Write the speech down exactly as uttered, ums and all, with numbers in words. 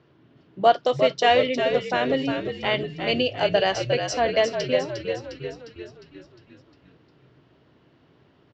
birth of a child into the family, and many other aspects are dealt here.